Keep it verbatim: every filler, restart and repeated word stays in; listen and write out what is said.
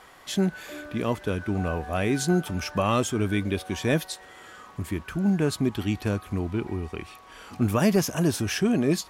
die auf der Donau reisen, zum Spaß oder wegen des Geschäfts. Und wir tun das mit Rita Knobel-Ulrich. Und weil das alles so schön ist,